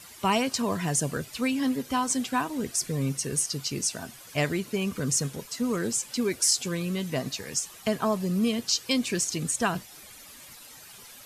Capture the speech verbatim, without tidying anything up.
Viator has over three hundred thousand travel experiences to choose from. Everything from simple tours to extreme adventures and all the niche, interesting stuff.